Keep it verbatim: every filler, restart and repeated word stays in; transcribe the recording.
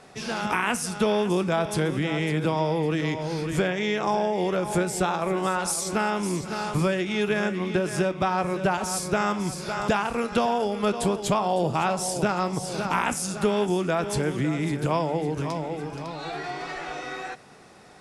از دولت بیداری وی عارف سرمستم وی رند زبردستم در دام تو تا هستم از دولت بیداری.